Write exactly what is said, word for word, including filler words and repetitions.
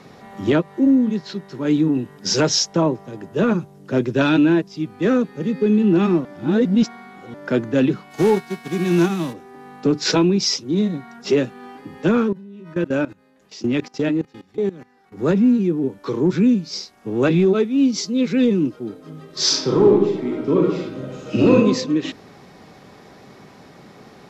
Я улицу твою застал тогда, когда она тебя припоминала, когда легко ты приминала тот самый снег, те давние года. Снег тянет вверх, лови его, кружись, лови, лови снежинку, строчкой точно, но не смешно.